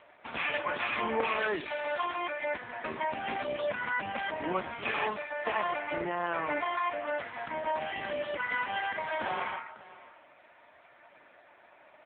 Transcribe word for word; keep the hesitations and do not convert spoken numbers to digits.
What's your status now?